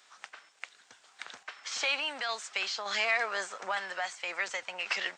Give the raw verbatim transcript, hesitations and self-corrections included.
Shaving Bill's facial hair was one of the best favors I think it could have